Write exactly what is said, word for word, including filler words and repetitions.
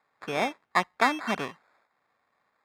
그의 악한 하루.